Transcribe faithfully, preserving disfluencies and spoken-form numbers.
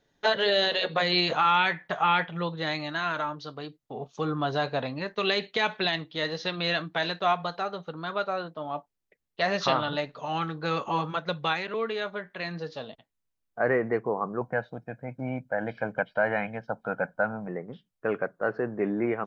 अरे अरे भाई, आठ आठ लोग जाएंगे ना आराम से भाई। फुल मजा करेंगे तो लाइक क्या प्लान किया? जैसे मेरा पहले तो आप बता दो, फिर मैं बता देता हूँ। आप कैसे हाँ चलना, हाँ। लाइक ऑन मतलब बाय रोड या फिर ट्रेन से चलें? अरे देखो, हम लोग क्या सोचे थे कि पहले कलकत्ता जाएंगे, सब कलकत्ता में मिलेंगे। कलकत्ता से दिल्ली